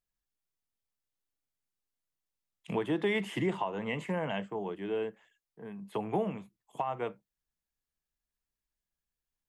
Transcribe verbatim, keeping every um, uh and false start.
我觉得对于体力好的年轻人来说，我觉得，嗯，总共花个